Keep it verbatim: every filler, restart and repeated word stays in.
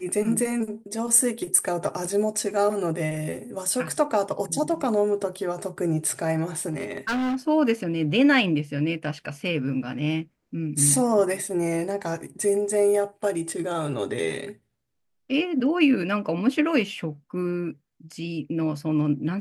全然浄水器使うと味も違うので、和食あ、とかあとお茶とか飲むときは特に使いますね。ああ、そうですよね。出ないんですよね。確か成分がね。うんうん。そうですね。なんか全然やっぱり違うので、えーどういうなんか面白い食事の、その、なん